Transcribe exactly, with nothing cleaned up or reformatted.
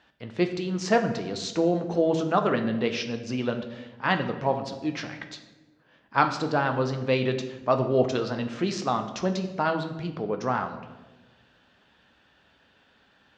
In fifteen seventy, a storm caused another inundation in Zeeland and in the province of Utrecht. Amsterdam was invaded by the waters, and in Friesland twenty thousand people were drowned.